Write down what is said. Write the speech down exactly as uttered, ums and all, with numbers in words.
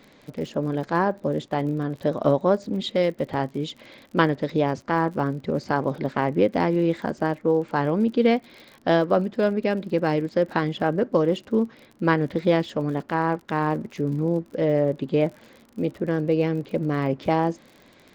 شمال غرب بارش در این مناطق آغاز میشه، به تدریج مناطقی از غرب و همینطور سواحل غربی دریای خزر رو فرا میگیره و میتونم بگم دیگه برای روز پنجشنبه بارش تو مناطقی از شمال غرب، غرب، جنوب، دیگه میتونم بگم که مرکز